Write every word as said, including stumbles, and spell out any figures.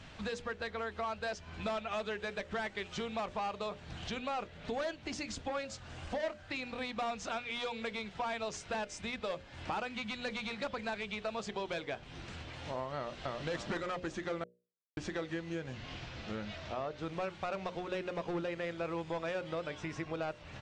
this particular contest, none other than the Kraken, Junmar Fardo. Junmar, twenty-six points, fourteen rebounds ang iyong naging final stats dito. Parang gigil na gigil ka pag nakikita mo si Bo Belga. Oo nga, uh, na-expect ko na physical na physical game yan eh. Yeah. Uh, Junmar, parang makulay na makulay na yung laro mo ngayon, no? Nagsisimula